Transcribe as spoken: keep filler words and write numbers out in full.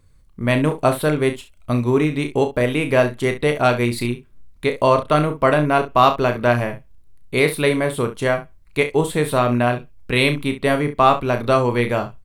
ਮੈਨੂੰ ਅਸਲ ਵਿਚ ਅੰਗੂਰੀ ਦੀ ਉਹ ਪਹਿਲੀ ਗੱਲ ਚੇਤੇ ਆ ਗਈ ਸੀ ਕਿ ਔਰਤਾਂ ਨੂੰ ਪੜ੍ਹਨ ਨਾਲ ਪਾਪ ਲੱਗਦਾ ਹੈ, ਇਸ ਲਈ ਮੈਂ ਸੋਚਿਆ ਕਿ ਉਸ ਹਿਸਾਬ ਨਾਲ ਪ੍ਰੇਮ ਕੀਤਿਆਂ ਵੀ ਪਾਪ ਲੱਗਦਾ ਹੋਵੇਗਾ.